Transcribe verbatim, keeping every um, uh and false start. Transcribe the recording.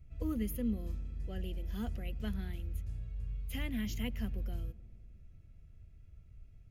All this and more while leaving heartbreak behind. Turn hashtag couple goals.